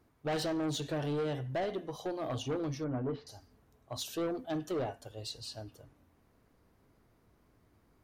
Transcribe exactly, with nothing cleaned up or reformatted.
Wij zijn onze carrière beide begonnen als jonge journalisten, als film- en theaterrecensenten.